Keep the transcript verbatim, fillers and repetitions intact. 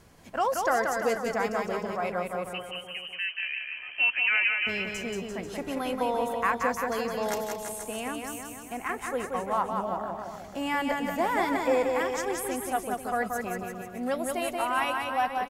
It all starts with the Dymo label writer to print shipping labels, address labels, stamps, and actually a lot more. And then it actually syncs up with card scanning. In real estate, I collect